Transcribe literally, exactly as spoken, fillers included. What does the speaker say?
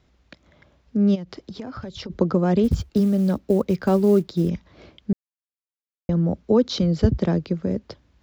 Нет, я хочу поговорить именно о экологии. Меня эта тема очень затрагивает.